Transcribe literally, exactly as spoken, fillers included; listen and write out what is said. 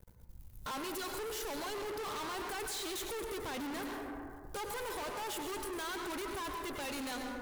আমি যখন সময় মতো আমার কাজ শেষ করতে পারি না, তখন হতাশ বোধ না করে থাকতে পারি না।